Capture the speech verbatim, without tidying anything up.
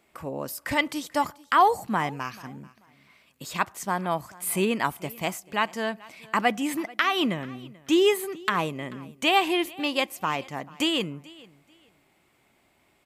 Kurs könnte ich doch auch mal machen. Ich habe zwar noch zehn auf der Festplatte, aber diesen einen, diesen einen, der hilft mir jetzt weiter, den,